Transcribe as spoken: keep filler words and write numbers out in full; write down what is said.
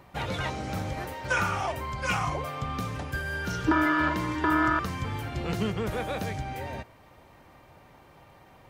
No! No! Yeah.